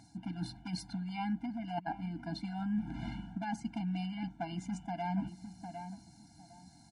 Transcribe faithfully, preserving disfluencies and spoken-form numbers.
que los estudiantes de la educación básica y media del país estarán, estarán